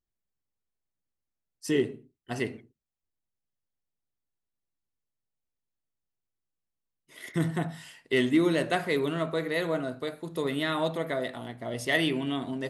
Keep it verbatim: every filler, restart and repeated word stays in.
Sí, así. El Dibu le ataja y uno no puede creer. Bueno, después justo venía otro a, cabe- a cabecear y uno, un